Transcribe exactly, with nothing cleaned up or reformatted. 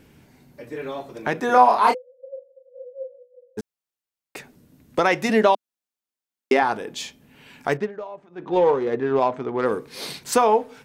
I did it all for the I did it all. I But I did it all for the adage. I did it all for the glory. I did it all for the whatever. So